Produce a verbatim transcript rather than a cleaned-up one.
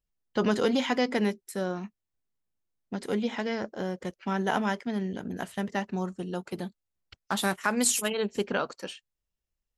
طب ما تقولي حاجة كانت ما تقولي حاجة آه، كانت معلقة معاك من ال... من الأفلام بتاعت مارفل لو كده، عشان أتحمس شوية للفكرة أكتر.